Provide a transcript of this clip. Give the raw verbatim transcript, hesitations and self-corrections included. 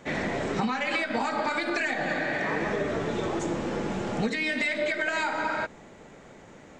हमारे लिए बहुत पवित्र है। मुझे ये देख के बड़ा